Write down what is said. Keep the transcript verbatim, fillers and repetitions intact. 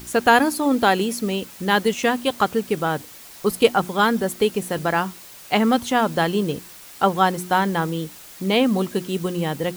सतारह सौ उनतालीस में नादिर शाह के कत्ल के बाद उसके अफ़गान दस्ते के सरबराह अहमद शाह अब्दाली ने अफ़गानिस्तान नामी नए मुल्क की बुनियाद रखी।